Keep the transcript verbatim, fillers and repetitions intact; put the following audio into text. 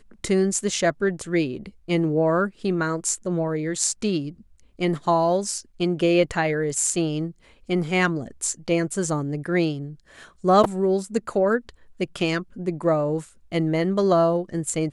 tunes the shepherd's reed. In war he mounts the warrior's steed. In halls, in gay attire is seen. In hamlets, dances on the green. Love rules the court, the camp, the grove, and men below and saints